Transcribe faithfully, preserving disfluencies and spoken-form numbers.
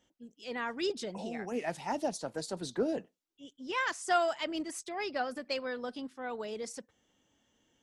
in our region oh, here. Oh, wait, I've had that stuff. That stuff is good. Yeah. So, I mean, the story goes that they were looking for a way to support